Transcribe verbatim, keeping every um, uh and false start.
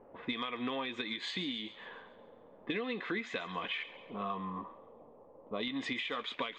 the amount of noise that you see didn't really increase that much. Um, you didn't see sharp spikes